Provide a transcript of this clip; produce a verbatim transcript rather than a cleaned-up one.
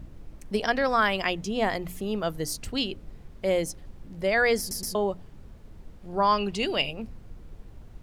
the underlying idea and theme of this tweet is there is no wrongdoing